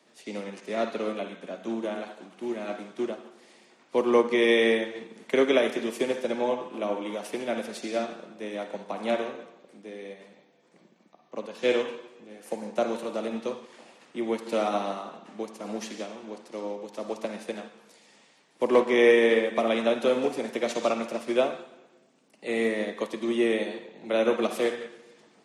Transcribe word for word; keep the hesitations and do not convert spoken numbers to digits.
sino en el teatro, en la literatura, en la escultura, en la pintura. Por lo que creo que las instituciones tenemos la obligación y la necesidad de acompañaros, de protegeros, de fomentar vuestro talento y vuestra, vuestra música, ¿no? Vuestro, vuestra puesta en escena. Por lo que para el Ayuntamiento de Murcia, en este caso para nuestra ciudad, eh, constituye un verdadero placer